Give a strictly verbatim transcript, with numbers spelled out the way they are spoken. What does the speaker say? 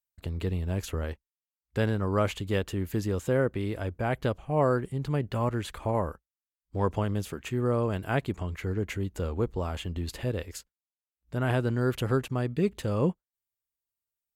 and getting an x-ray. Then in a rush to get to physiotherapy, I backed up hard into my daughter's car. More appointments for chiro and acupuncture to treat the whiplash-induced headaches. Then I had the nerve to hurt my big toe